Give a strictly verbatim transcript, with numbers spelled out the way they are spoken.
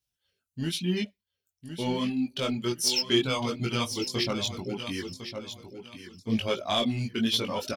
Müsli und dann wird's später heute Mittag wird's wahrscheinlich 'n Brot geben. Und heute Abend bin ich dann auf der